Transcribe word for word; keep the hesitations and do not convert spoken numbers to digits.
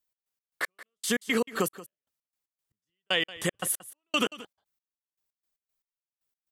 主義こそ時代を照らすものだ。